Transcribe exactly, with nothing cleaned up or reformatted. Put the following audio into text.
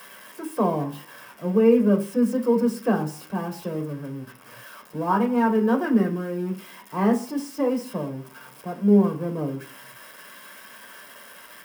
The thought, a wave of physical disgust passed over her, blotting out another memory as distasteful but more remote.